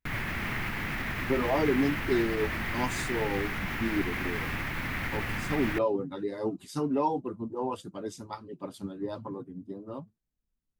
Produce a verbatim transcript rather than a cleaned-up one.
Probablemente un oso o un tigre, creo. O quizá un lobo, en realidad. O quizá un lobo, porque un lobo se parece más a mi personalidad, por lo que entiendo.